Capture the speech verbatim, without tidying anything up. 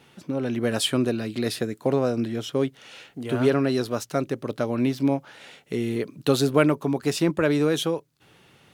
¿no? La liberación de la iglesia de Córdoba, de donde yo soy, ya. Tuvieron ellas bastante protagonismo. Eh, entonces, bueno, como que siempre ha habido eso.